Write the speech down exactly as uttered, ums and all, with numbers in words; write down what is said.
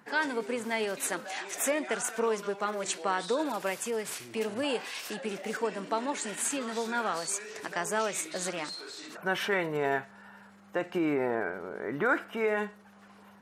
Ханова признается, в центр с просьбой помочь по дому обратилась впервые и перед приходом помощниц сильно волновалась. Оказалось, зря. Отношения такие легкие,